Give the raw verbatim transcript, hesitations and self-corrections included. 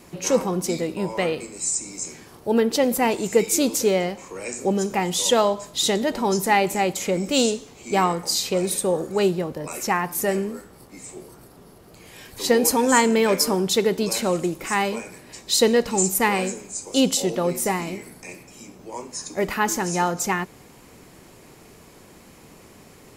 祝棚节的预备。我们正在一个季节，我们感受神的同在在全地要前所未有的加增。神从来没有从这个地球离开，神的同在一直都在，而他想要加